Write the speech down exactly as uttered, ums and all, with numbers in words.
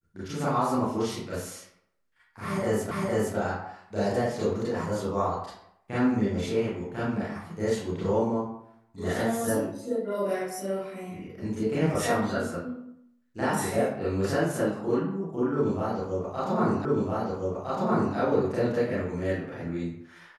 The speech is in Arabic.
بتشوف العظمة في وشك بس. أحداث بأحداث بقى، بدأت تربط الأحداث ببعض. كم مشاهد وكم أحداث ودراما انا ما مسلسل. وصلتش للرابع بصراحة يعني. أنت كده ما متفرجش على كانش مسلسل؟ لا بجد، المسلسل كله كله من بعد الرابع. اه طبعا، كله من بعد الرابع. اه طبعا الاول والتاني والتالت كانوا جمال وحلوين.